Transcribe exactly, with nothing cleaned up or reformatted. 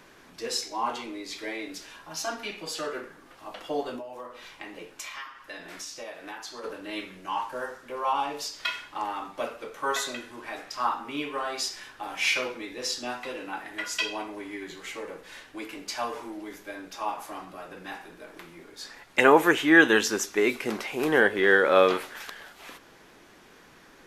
dislodging these grains. Uh, some people sort of uh, pull them over and they tap them instead, and that's where the name knocker derives. Um, but the person who had taught me rice uh, showed me this method, and, I, and it's the one we use. We're sort of, we can tell who we've been taught from by the method that we use. And over here, there's this big container here of